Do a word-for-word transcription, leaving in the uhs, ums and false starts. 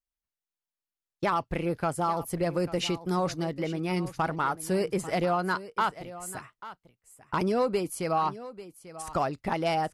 «Я приказал тебе вытащить нужную для меня информацию из Эриона Атрикса, а не убить его. Сколько лет